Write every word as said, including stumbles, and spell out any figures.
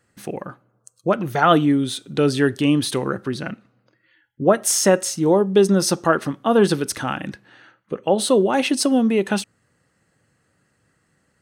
for? What values does your game store represent? What sets your business apart from others of its kind? But also, why should someone be a customer?